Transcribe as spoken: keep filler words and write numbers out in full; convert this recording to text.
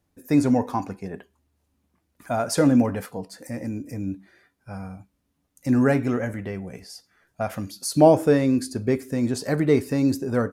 things are more complicated, uh, certainly more difficult in in uh, in regular everyday ways. Uh, from small things to big things, just everyday things. There are